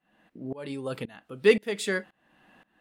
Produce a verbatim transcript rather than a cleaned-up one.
what are you looking at? But big picture,